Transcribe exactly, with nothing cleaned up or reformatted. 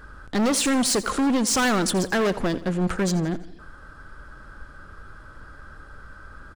And this room's secluded silence was eloquent of imprisonment.